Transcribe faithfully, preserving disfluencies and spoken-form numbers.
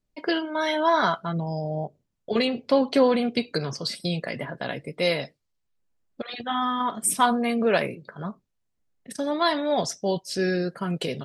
てくる前は、あの、オリン、東京オリンピックの組織委員会で働いてて、それがさんねんぐらいかな。でその前もスポーツ関係の